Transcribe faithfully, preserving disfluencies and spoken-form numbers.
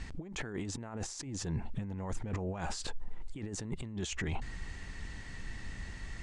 Winter is not a season in the North Middle West. It is an industry.